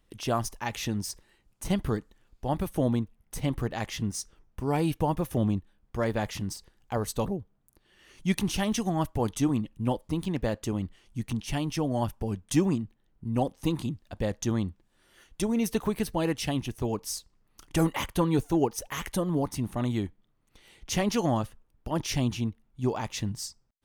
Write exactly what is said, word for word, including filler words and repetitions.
just actions. Temperate by performing temperate actions. Brave by performing brave actions. Aristotle. You can change your life by doing, not thinking about doing. You can change your life by doing, not thinking about doing. Doing is the quickest way to change your thoughts. Don't act on your thoughts. Act on what's in front of you. Change your life by changing your actions.